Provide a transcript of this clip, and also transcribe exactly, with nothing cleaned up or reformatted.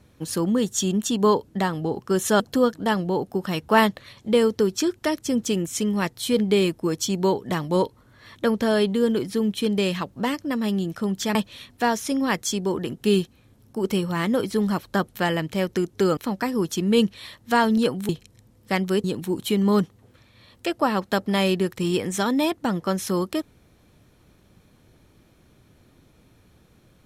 Số mười chín chi bộ, đảng bộ cơ sở thuộc Đảng bộ Cục Hải quan đều tổ chức các chương trình sinh hoạt chuyên đề của chi bộ đảng bộ, đồng thời đưa nội dung chuyên đề học Bác năm hai nghìn không trăm hai mươi vào sinh hoạt chi bộ định kỳ, cụ thể hóa nội dung học tập và làm theo tư tưởng phong cách Hồ Chí Minh vào nhiệm vụ gắn với nhiệm vụ chuyên môn. Kết quả học tập này được thể hiện rõ nét bằng con số kết